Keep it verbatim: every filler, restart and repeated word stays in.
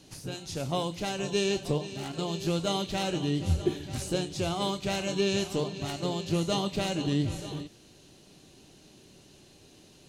سن چه ها کردی تو منو جدا کردی، سن چه ها کردی تو منو جدا کردی.